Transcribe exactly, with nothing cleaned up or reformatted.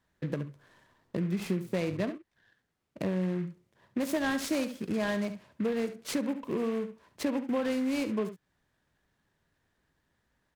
düşünseydim. Ee, mesela şey yani böyle çabuk ıı, çabuk moralini boz